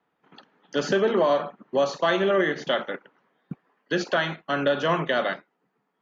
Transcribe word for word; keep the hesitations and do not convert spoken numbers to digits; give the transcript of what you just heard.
The Civil War was finally restarted, this time under John Garang.